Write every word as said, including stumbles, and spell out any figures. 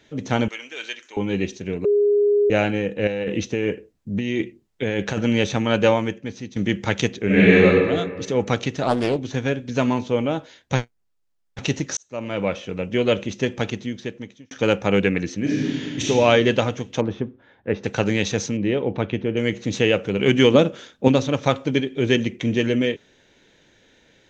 Bir tane bölümde özellikle onu eleştiriyorlar. Yani e, işte bir e, kadının yaşamına devam etmesi için bir paket öneriyorlar ona. İşte o paketi alıyor. Bu sefer bir zaman sonra paketi kısıtlanmaya başlıyorlar. Diyorlar ki işte paketi yükseltmek için şu kadar para ödemelisiniz. İşte o aile daha çok çalışıp işte kadın yaşasın diye o paketi ödemek için şey yapıyorlar. Ödüyorlar. Ondan sonra farklı bir özellik güncelleme